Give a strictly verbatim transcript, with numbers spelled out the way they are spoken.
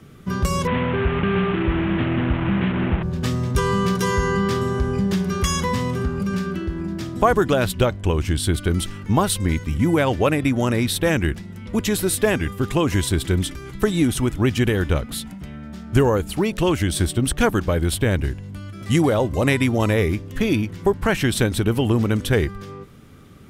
Fiberglass duct closure systems must meet the U L one eighty-one A standard, which is the standard for closure systems for use with rigid air ducts. There are three closure systems covered by this standard. U L one eighty-one A P for pressure-sensitive aluminum tape,